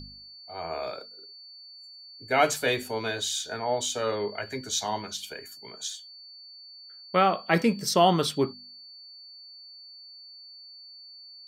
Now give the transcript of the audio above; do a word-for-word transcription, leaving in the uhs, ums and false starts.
uh, God's faithfulness and also, I think, the psalmist's faithfulness? Well, I think the psalmist would